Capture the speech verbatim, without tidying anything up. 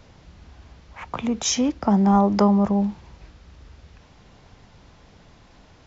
включи канал дом ру